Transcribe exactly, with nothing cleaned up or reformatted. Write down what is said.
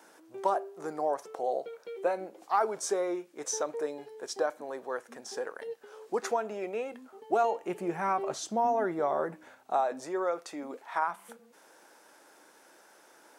but the North Pole, then I would say it's something that's definitely worth considering. Which one do you need? Well, if you have a smaller yard, uh, zero to half